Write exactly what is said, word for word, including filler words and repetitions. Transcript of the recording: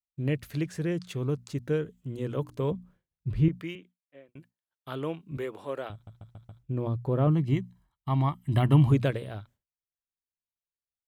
ᱱᱮᱴᱯᱷᱞᱤᱠᱥ ᱨᱮ ᱪᱚᱞᱚᱛ ᱪᱤᱛᱟᱹᱨ ᱧᱮᱞ ᱚᱠᱛᱚ ᱵᱷᱤ ᱯᱤ ᱮᱱ ᱟᱞᱚᱢ ᱵᱮᱵᱚᱦᱟᱨᱼᱟ ᱾ ᱱᱚᱣᱟ ᱠᱚᱨᱟᱣ ᱞᱟᱹᱜᱤᱫ ᱟᱢᱟᱜ ᱰᱟᱸᱰᱚᱢ ᱦᱩᱭ ᱫᱟᱲᱮᱭᱟᱜᱼᱟ ᱾